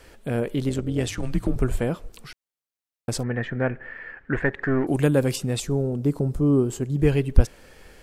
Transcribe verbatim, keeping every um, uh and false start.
euh, et les obligations dès qu'on peut le faire. L'Assemblée nationale, le fait qu'au-delà de la vaccination, dès qu'on peut se libérer du pass